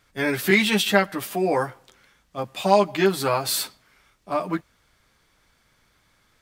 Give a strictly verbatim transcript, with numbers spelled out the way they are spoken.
And in Ephesians chapter four, uh, Paul gives us, uh, we